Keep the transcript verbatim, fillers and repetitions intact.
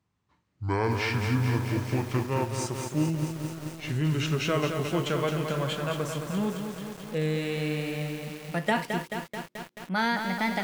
מעל שבעים לקוחות אגב ספור, שבעים ושלושה לקוחות שעבדנו אותם השנה בסוכנות. בדקתי מה נתן את